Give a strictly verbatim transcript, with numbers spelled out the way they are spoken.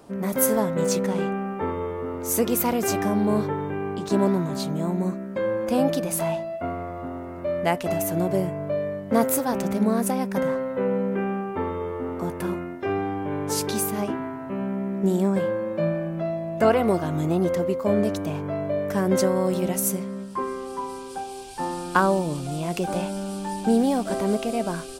夏は短い。過ぎ去る時間も生き物の寿命も天気でさえ。だけどその分夏はとても鮮やかだ。音、色彩、匂い、どれもが胸に飛び込んできて感情を揺らす。青を見上げて耳を傾ければ